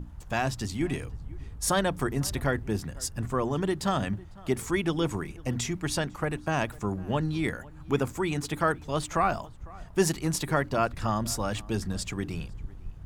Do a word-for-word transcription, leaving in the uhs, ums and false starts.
fast as you do. Sign up for Instacart Business, and for a limited time, get free delivery and two percent credit back for one year with a free Instacart Plus trial. Visit instacart dot com slash business to redeem.